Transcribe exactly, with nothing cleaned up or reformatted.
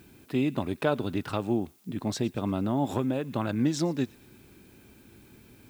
dans le cadre des travaux du Conseil permanent, remettre dans la maison des